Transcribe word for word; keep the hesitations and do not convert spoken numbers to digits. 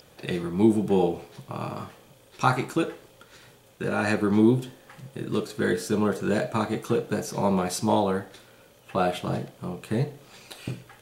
a removable uh, pocket clip that I have removed. It looks very similar to that pocket clip that's on my smaller flashlight. Okay.